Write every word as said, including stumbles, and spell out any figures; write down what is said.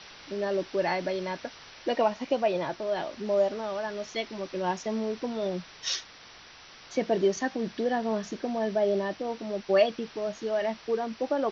una locura el vallenato. Lo que pasa es que el vallenato moderno ahora, no sé, como que lo hace muy como... Se perdió esa cultura, como así como el vallenato como poético, así ahora es pura un poco locura.